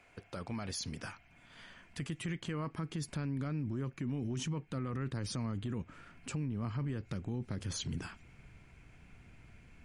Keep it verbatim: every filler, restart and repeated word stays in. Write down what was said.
했다고 말했습니다. 특히 튀르키예와 파키스탄 간 무역 규모 오십억 달러를 달성하기로 총리와 합의했다고 밝혔습니다.